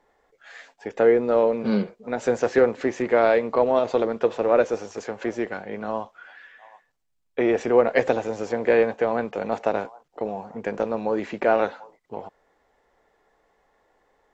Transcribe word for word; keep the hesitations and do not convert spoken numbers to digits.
Si está viendo un, mm. una sensación física incómoda, solamente observar esa sensación física y no y decir, bueno, esta es la sensación que hay en este momento, no estar como intentando modificar o